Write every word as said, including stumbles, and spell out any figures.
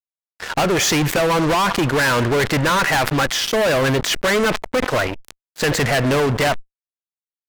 Other seed fell on rocky ground where it did not have much soil, and it sprang up quickly, since it had no depth.